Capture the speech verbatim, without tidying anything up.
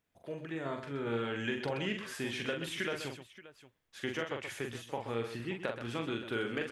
Pour combler un peu euh, les temps libres, c'est je fais de la musculation. Parce que tu vois, quand tu fais du sport euh, physique, tu as besoin de te mettre